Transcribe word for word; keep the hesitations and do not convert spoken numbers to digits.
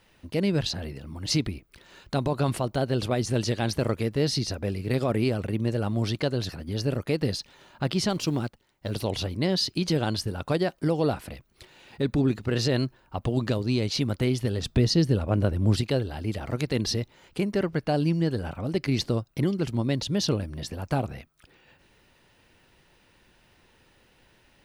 Que aniversari del municipi. Tampoc han faltat els balls dels gegants de Roquetes, Isabel i Gregori, al ritme de la música dels grallers de Roquetes. Aquí s'han sumat els dolçainers i gegants de la colla Logolafre. El públic present ha pogut gaudir així mateix de les peces de la banda de música de la Lira Roquetense que ha interpretat l'himne de l'Arrabal de Cristo en un dels moments més solemnes de la tarda.